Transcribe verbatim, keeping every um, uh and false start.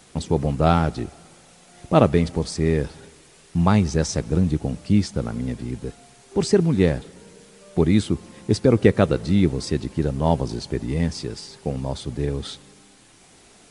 a sua bondade. Parabéns por ser mais essa grande conquista na minha vida, por ser mulher. Por isso, espero que a cada dia você adquira novas experiências com o nosso Deus.